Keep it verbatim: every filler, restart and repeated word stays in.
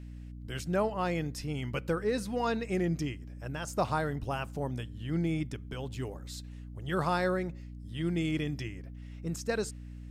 There's no I in team, but there is one in Indeed, and that's the hiring platform that you need to build yours. When you're hiring, you need Indeed. Instead of